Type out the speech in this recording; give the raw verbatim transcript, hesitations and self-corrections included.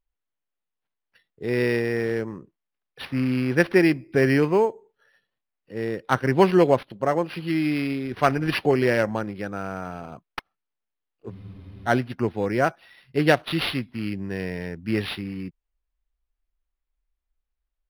Ε, στη δεύτερη περίοδο, ε, ακριβώς λόγω αυτού του πράγματος, έχει φανεί δυσκολία η Αρμάνι για να καλή κυκλοφορία. Έχει αυξήσει την ε, πίεση